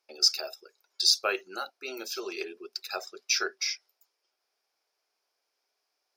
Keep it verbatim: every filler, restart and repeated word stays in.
as Catholic, despite not being affiliated with the Catholic Church.